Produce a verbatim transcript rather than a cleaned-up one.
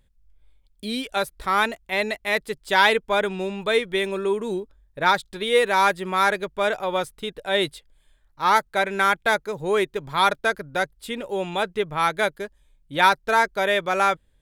ई स्थान एनएच चारि पर मुम्बइ बेंगलुरु राष्ट्रीय राजमार्ग पर अवस्थित अछि आ कर्नाटक होइत भारतक दक्षिण ओ मध्य भागक यात्रा करयवला